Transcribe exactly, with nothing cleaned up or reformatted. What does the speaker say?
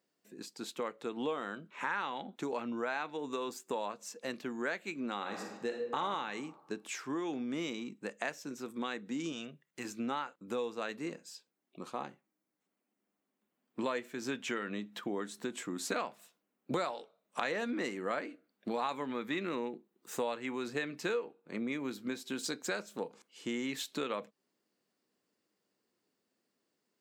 is to start to learn how to unravel those thoughts and to recognize that I, the true me, the essence of my being, is not those ideas. L'chai. Life is a journey towards the true self. Well, I am me, right? Well, Avraham Avinu thought he was him too. I mean, he was Mister Successful. He stood up